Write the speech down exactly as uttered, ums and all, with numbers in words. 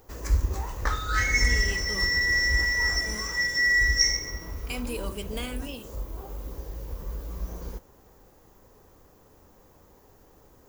Thì ở ừ. Em thì ở Việt Nam ấy.